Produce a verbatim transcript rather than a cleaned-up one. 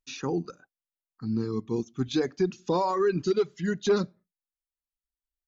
shoulder, and they were both projected far into the future.